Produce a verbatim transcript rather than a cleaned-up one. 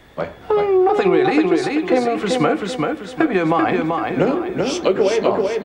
Why? Why? Nothing really. Nothing really. Came in for a smoke. For a smoke. For a smoke. Hope you don't mind. Hope you don't mind. No, no. Smoke away, smoke away.